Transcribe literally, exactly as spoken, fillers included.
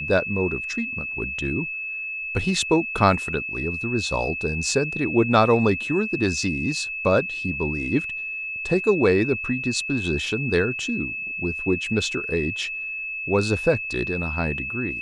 that mode of treatment would do, but he spoke confidently of the result and said that it would not only cure the disease, but, he believed, take away the predisposition thereto, with which Mister H was affected in a high degree.